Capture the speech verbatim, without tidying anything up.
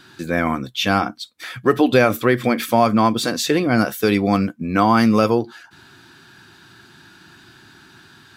There on the charts. Ripple down three point five nine percent, sitting around that thirty-one point nine level.